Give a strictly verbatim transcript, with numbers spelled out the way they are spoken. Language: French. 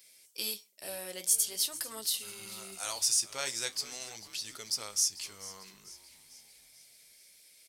Et euh, la distillation, comment tu... Euh, alors ça c'est pas exactement goupillé comme ça, c'est que... Euh,